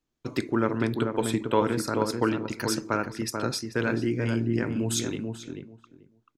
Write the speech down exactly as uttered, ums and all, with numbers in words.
particularmente opositores a las políticas separatistas de la Liga India Muslim.